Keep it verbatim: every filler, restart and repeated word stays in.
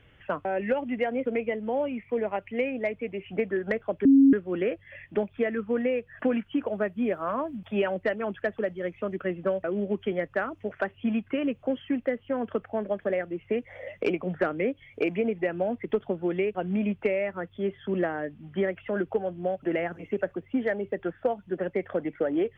Euh, lors du dernier sommet également, il faut le rappeler, il a été décidé de mettre en place deux volets. Donc il y a le volet politique, on va dire, hein, qui est entamé en tout cas sous la direction du président Uhuru Kenyatta pour faciliter les consultations à entreprendre entre la R D C et les groupes armés. Et bien évidemment, cet autre volet militaire qui est sous la direction, le commandement de la R D C, parce que si jamais cette force devrait être déployée,